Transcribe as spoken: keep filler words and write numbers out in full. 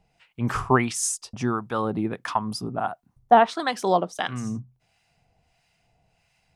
increased durability that comes with that. That actually makes a lot of sense. Mm.